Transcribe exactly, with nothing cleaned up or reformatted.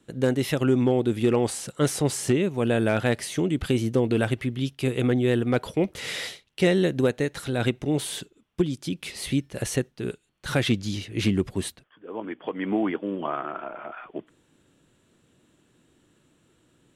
d'un déferlement de violence insensée. Voilà la réaction du président de la République Emmanuel Macron. Quelle doit être la réponse politique suite à cette tragédie, Gilles Le Proust? Tout d'abord, mes premiers mots iront à, à, au